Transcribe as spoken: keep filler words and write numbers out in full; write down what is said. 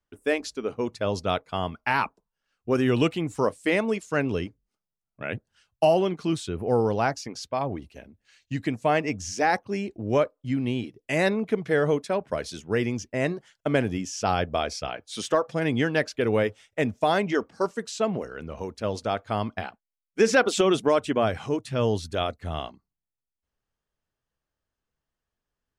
thanks to the Hotels dot com app. Whether you're looking for a family-friendly, right, all-inclusive or a relaxing spa weekend, you can find exactly what you need and compare hotel prices, ratings, and amenities side by side. So start planning your next getaway and find your perfect somewhere in the Hotels dot com app. This episode is brought to you by Hotels dot com.